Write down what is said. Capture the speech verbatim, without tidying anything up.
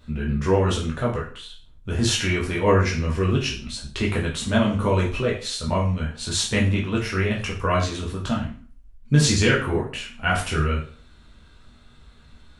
and in drawers and cupboards, the history of the origin of religions had taken its melancholy place among the suspended literary enterprises of the time. Missus Eyrecourt, after a